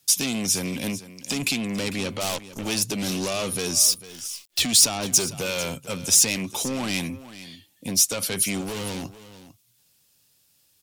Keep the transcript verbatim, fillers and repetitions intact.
things, and, and thinking maybe about wisdom and love as two sides of the of the same coin and stuff, if you will.